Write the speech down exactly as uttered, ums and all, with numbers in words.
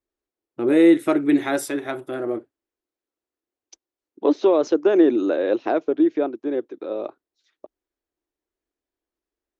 طب ايه الفرق بين الحياة الصعيدة والحياة في القاهرة بقى؟ بص، هو صدقني ال- الحياة في الريف يعني الدنيا بتبقى